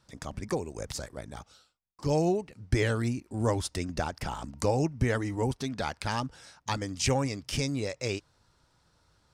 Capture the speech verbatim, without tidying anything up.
Company. Go to the website right now. goldberry roasting dot com. goldberry roasting dot com. I'm enjoying Kenya A.